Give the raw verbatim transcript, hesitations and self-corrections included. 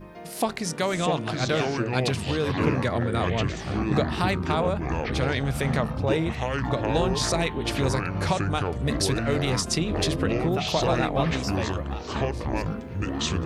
fuck is going on? Like, I don't. I just really couldn't get on with that one. We've got High Power, which I don't even think I've played. We've got Launch Site, which feels like a C O D map mixed with O D S T, which is pretty cool. Quite like that one.